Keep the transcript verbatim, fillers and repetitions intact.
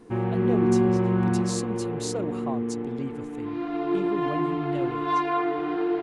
I know it is, but it's sometimes so hard to believe a thing, even when you know it.